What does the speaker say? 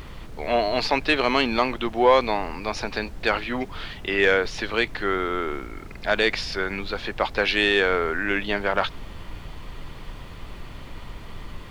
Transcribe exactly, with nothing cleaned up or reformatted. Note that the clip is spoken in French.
On, on sentait vraiment une langue de bois dans, dans cette interview, et euh, c'est vrai que Alex nous a fait partager euh, le lien vers l'article.